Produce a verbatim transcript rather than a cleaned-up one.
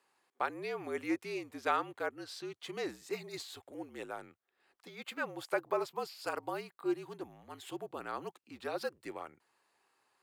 پننہ مالیٲتی انتظام کرنہٕ سۭتۍ چھ مےٚ ذہنی سکون میلان تہٕ یہ چھ مےٚ مستقبلس منٛز سرمایہ کٲری ہنٛد منصوبہٕ بناونک اجازت دوان۔